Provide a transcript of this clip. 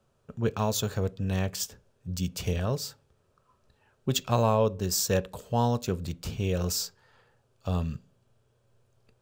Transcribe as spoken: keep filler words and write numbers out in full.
we also have it next, details, which allow the set quality of details um,